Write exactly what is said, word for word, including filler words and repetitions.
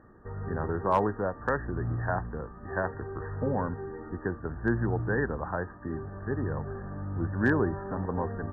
You know, there's always that pressure that you have to you have to perform, because the visual data, the high-speed video, was really some of the most